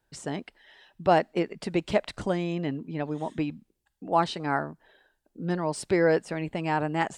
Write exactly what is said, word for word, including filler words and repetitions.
sink, but it, to be kept clean, and you know we won't be washing our mineral spirits or anything out in that